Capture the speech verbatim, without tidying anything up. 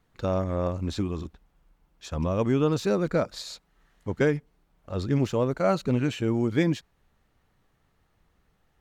את הנשיאות הזאת. שמע רבי יהודה נשיאה וכעס. אוקיי? אז אם הוא שמע וכעס, כנראה שהוא הבין